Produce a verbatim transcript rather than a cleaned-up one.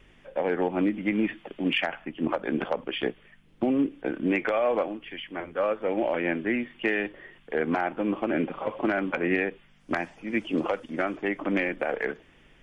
آقای روحانی دیگه نیست اون شخصی که میخواد انتخاب بشه. اون نگاه و اون چشمانداز و اون آینده است که مردم میخوان انتخاب کنن برای مسیری که میخواد ایران طی کنه در